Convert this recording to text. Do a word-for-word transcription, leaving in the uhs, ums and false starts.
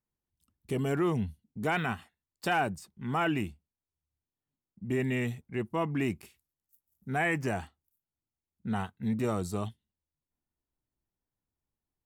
Cameroon, Ghana, Chad, Mali, Benin Republic, Niger na ndị ọzọ.